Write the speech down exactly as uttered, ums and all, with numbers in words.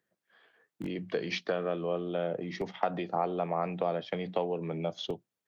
يبدأ يشتغل والّا يشوف حد يتعلّم عنده علشان يطوّر من نَفْسه؟